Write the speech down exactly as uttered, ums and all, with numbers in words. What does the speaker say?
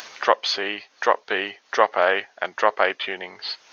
drop C, drop B, drop A, and drop A tunings.